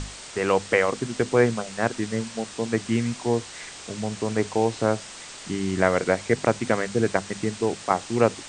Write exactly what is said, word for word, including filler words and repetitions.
de lo peor que tú te puedes imaginar. Tiene un montón de químicos, un montón de cosas y la verdad es que prácticamente le estás metiendo basura a tu